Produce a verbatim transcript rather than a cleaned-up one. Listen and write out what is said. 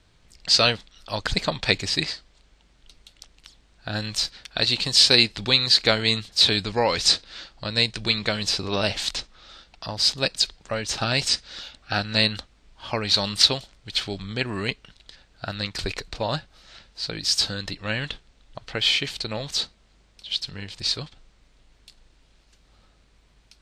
So I'll click on Pegasus, and as you can see the wings going to the right. I need the wing going to the left. I'll select rotate and then horizontal, which will mirror it, and then click apply. So it's turned it round. I'll press shift and alt just to move this up.